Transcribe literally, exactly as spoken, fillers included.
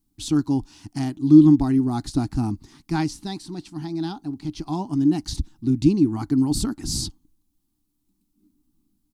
circle at Lou Lombardi Rocks dot com. Guys, thanks so much for hanging out, and we'll catch you all on the next Ludini Rock and Roll Circus.